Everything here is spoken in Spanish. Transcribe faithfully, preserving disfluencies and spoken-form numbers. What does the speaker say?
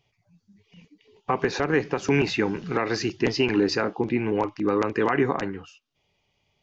A pesar de esta sumisión, la resistencia inglesa continuó activa durante varios años.